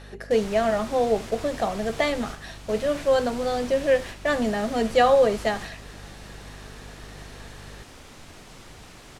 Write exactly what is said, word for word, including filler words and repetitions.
课一样，然后我不会搞那个代码，我就说能不能就是让你男朋友教我一下。